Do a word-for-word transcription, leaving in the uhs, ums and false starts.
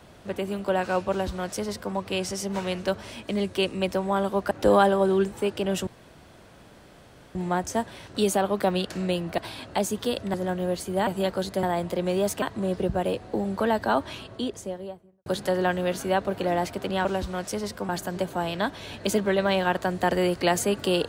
Me apetece un colacao por las noches, es como que es ese momento en el que me tomo algo cato, algo dulce, que no es un matcha, y es algo que a mí me encanta. Así que desde la universidad hacía cositas, nada, entre medias que me preparé un colacao y seguí haciendo cositas de la universidad, porque la verdad es que tenía por las noches, es como bastante faena. Es el problema de llegar tan tarde de clase, que